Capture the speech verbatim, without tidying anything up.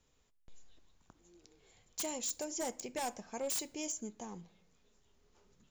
чай что взять ребята хорошие песни там